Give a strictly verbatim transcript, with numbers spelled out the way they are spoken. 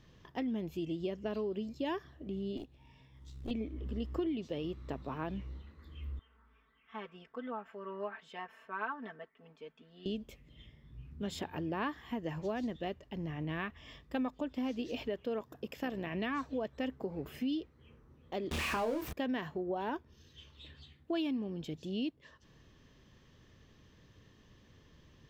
المنزلية ضرورية لكل بيت طبعا. هذه كلها فروع جافة ونمت من جديد ما شاء الله. هذا هو نبات النعناع. كما قلت هذه إحدى طرق إكثار النعناع هو تركه في الحوض كما هو وينمو من جديد.